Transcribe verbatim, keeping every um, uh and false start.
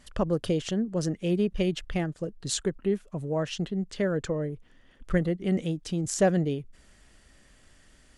Its publication was an eighty-page pamphlet descriptive of Washington Territory, printed in eighteen seventy.